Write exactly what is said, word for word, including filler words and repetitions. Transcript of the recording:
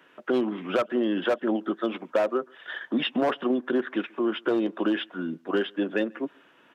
tem, já, tem, já tem a lotação esgotada. Isto mostra o interesse que as pessoas têm por este, por este evento